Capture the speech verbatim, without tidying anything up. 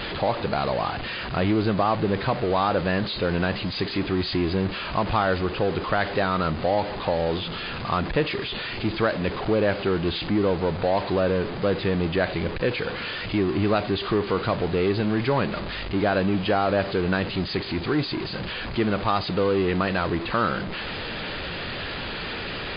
talked about a lot. Uh, he was involved in a couple odd events during the nineteen sixty-three season. Umpires were told to crack down on balk calls on pitchers. He threatened to quit after a dispute over a balk led, led to him ejecting a pitcher. He, he left his crew for a couple days and rejoined them. He got a new job after the nineteen sixty-three season, given the possibility he might not return.